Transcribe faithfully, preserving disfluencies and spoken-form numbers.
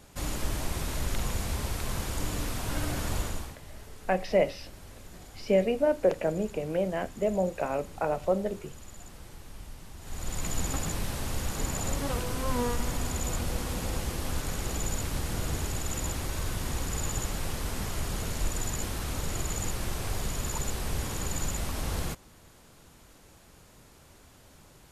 Accés: s'hi arriba pel camí que mena de Montcalb a la Font del Pi.